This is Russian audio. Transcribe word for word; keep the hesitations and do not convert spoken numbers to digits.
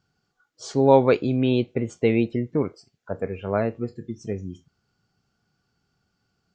Слово имеет представитель Турции, который желает выступить с разъяснением.